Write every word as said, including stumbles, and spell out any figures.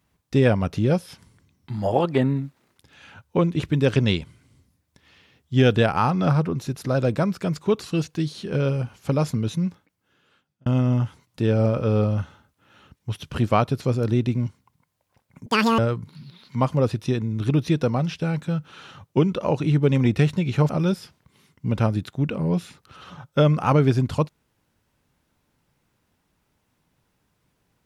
Der Matthias. Morgen. Und ich bin der René. Ja, der Arne hat uns jetzt leider ganz, ganz kurzfristig äh, verlassen müssen. Äh, der äh, musste privat jetzt was erledigen. Daher äh, machen wir das jetzt hier in reduzierter Mannstärke. Und auch ich übernehme die Technik. Ich hoffe alles. Momentan sieht es gut aus. Ähm, aber wir sind trotzdem